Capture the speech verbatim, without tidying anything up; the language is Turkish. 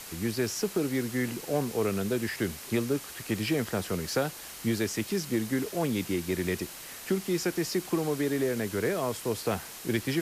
yüzde sıfır virgül on oranında düştü. Yıllık tüketici enflasyonu ise yüzde sekiz virgül on yediye geriledi. Türkiye İstatistik Kurumu verilerine göre Ağustos'ta üretici